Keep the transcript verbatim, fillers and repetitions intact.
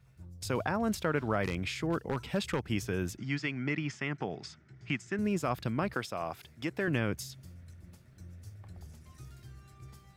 So Alan started writing short orchestral pieces using MIDI samples. He'd send these off to Microsoft, get their notes,